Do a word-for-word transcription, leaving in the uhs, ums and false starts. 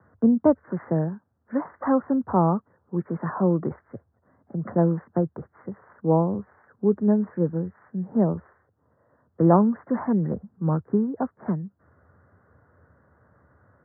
In Bedfordshire, Resthausen Park, which is a whole district, enclosed by ditches, walls, woodlands, rivers, and hills, belongs to Henry, Marquis of Kent.